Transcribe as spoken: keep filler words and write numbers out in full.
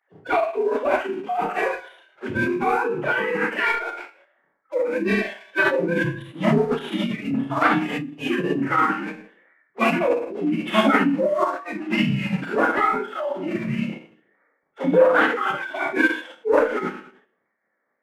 You will receive inspiration even time. One hope will be to learn more and see into our God's soul unity. For more